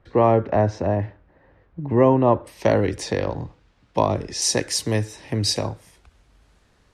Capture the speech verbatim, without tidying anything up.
described as a grown-up fairy tale by Sexsmith himself.